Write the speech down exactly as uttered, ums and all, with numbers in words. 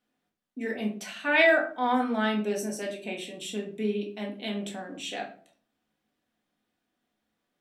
Your entire online business education should be an internship.